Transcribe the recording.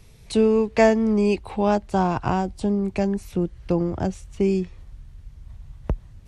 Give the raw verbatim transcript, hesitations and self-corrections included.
Cu kan nih khua caah cun kan sut tung a si.